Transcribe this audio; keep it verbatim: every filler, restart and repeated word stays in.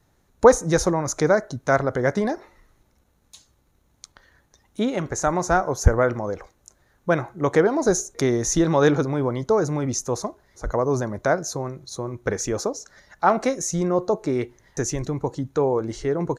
Pues ya solo nos queda quitar la pegatina y empezamos a observar el modelo. Bueno, lo que vemos es que sí, el modelo es muy bonito, es muy vistoso. Los acabados de metal son, son preciosos, aunque sí noto que se siente un poquito ligero, un poquito